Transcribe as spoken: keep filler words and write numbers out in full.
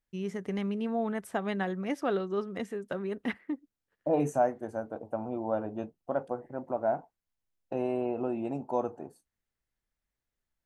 Y se tiene mínimo un examen al mes o a los dos meses también. Exacto, exacto, está muy bueno. Yo, por por ejemplo, acá eh, lo dividen en cortes.